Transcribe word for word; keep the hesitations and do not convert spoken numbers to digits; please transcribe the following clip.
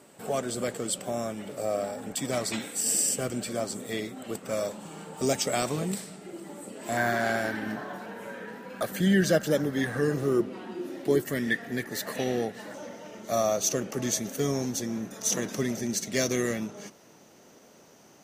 Waters of Echoes Pond uh, in two thousand seven, two thousand eight with uh, Electra Avalon, and a few years after that movie, her and her boyfriend Nick, Nicholas Cole uh, started producing films and started putting things together, and